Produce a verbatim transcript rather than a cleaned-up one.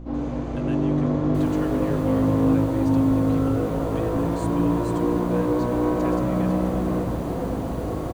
And then you can determine your R O I based on the people that have been exposed to that testing against.